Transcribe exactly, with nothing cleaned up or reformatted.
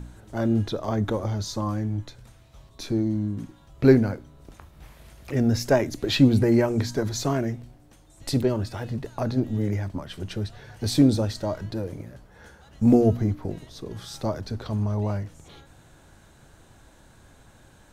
and I got her signed to Blue Note in the States, but she was their youngest ever signing. To be honest, I, did, I didn't really have much of a choice. As soon as I started doing it, more people sort of started to come my way.